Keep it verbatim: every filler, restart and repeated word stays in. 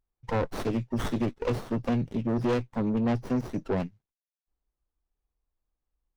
zerikusirik ez zuten irudiak konbinatzen zituen.